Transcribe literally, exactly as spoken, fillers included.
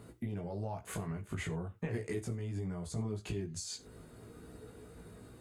you know, a lot from it for sure. It, it's amazing though. Some of those kids,